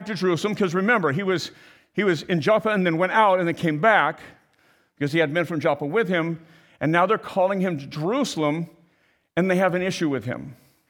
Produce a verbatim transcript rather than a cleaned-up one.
to Jerusalem, because remember, he was he was in Joppa and then went out and then came back because he had men from Joppa with him, and now they're calling him to Jerusalem, and they have an issue with him.